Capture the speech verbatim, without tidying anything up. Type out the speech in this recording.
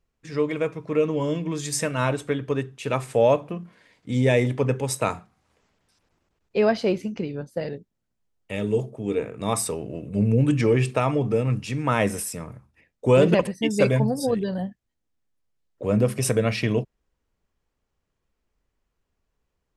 o jogo ele vai procurando ângulos de cenários para ele poder tirar foto e aí ele poder postar. Eu achei isso incrível, sério. É loucura. Nossa, o, o mundo de hoje tá mudando demais, assim, ó. Pois Quando é, eu pra você fiquei ver sabendo como disso aí? muda, né? Quando eu fiquei sabendo, eu achei loucura.